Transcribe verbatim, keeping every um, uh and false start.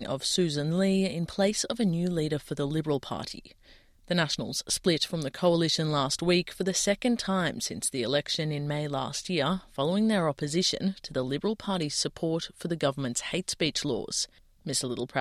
of Susan Lee in place of a new leader for the Liberal Party. The Nationals split from the coalition last week for the second time since the election in May last year, following their opposition to the Liberal Party's support for the government's hate speech laws. Mister Littleproud